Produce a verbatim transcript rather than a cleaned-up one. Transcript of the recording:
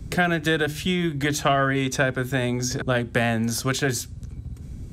Kind of did a few guitar-y type of things like bends, which is